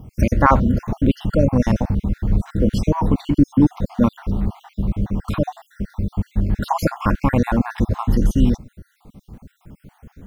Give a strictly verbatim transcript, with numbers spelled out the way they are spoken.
ในตาผมถามวิธีแก้ไงผมเชื่อว่าคนที่ดูลูกผมนะเขาสัมผัสได้แล้วนะถึงความเซ็กซี่